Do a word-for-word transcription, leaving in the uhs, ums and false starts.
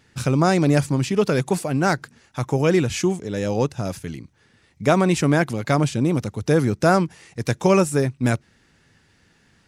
חלמה אם אני אף ממשיל אותה לקוף ענק, הקורא לי לשוב אל היערות האפלים. גם אני שומע כבר כמה שנים, אתה כותב יותם, את הקול הזה מה...